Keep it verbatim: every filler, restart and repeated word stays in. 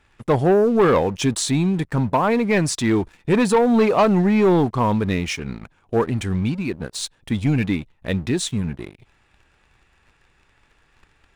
If the whole world should seem to combine against you, it is only unreal combination, or intermediateness to unity and disunity.